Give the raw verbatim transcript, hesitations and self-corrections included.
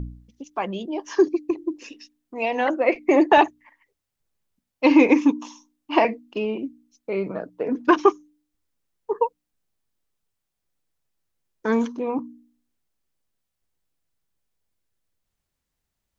¿Esto es para niños? Ya no sé. Aquí, en atento. Ok.